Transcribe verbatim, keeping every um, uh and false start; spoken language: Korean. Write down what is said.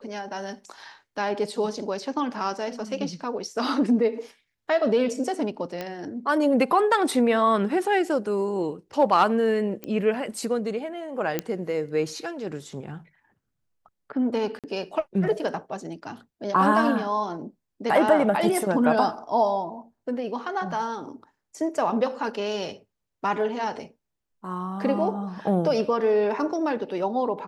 그냥 나는 나에게 주어진 거에 최선을 다하자 해서 세 개씩 음. 하고 있어. 근데 아 이거 내일 진짜 재밌거든. 아니, 근데 건당 주면 회사에서도 더 많은 일을 하- 직원들이 해내는 걸 알 텐데 왜 시간제로 주냐? 근데 그게 응. 퀄리티가 나빠지니까. 왜냐 아, 건당이면 빨리빨리 내가 막 빨리 해서 돈을 대충할까 봐? 어 근데 이거 어. 하나당 진짜 완벽하게 말을 해야 돼. 그리고 아, 또 어. 이거를 한국말도 또 영어로